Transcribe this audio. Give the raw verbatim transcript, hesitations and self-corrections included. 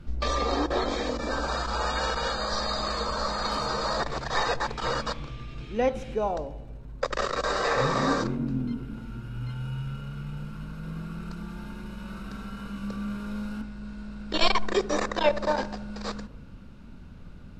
Let's go. Yeah, this is Scarpa.